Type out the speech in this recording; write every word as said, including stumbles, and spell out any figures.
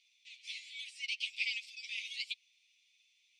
City campaigning for mayor.